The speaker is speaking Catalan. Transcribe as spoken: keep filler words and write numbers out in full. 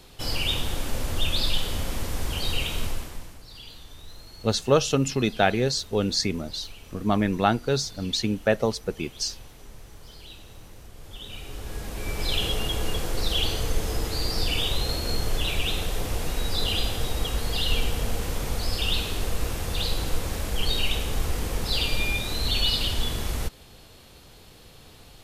Les flors són solitàries o en cimes, normalment blanques amb cinc pètals petits.